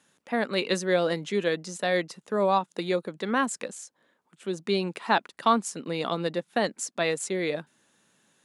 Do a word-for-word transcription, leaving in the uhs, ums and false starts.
Apparently, Israel and Judah desired to throw off the yoke of Damascus, which was being kept constantly on the defense by Assyria.